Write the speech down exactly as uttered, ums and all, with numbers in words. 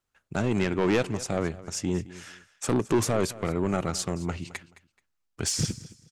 Nadie ni el gobierno sabe, así, solo tú sabes por alguna razón mágica. Pues